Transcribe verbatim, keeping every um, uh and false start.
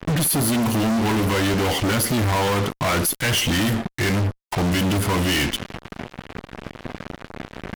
Beste Synchronrolle war jedoch Leslie Howard als Ashley in Vom Winde verweht.